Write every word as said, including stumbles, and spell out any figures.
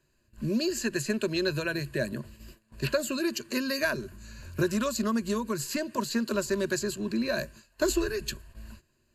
mil setecientos millones de dólares este año, que está en su derecho, es legal. Retiró, si no me equivoco, el cien por ciento de las M P C, sus utilidades. Está en su derecho.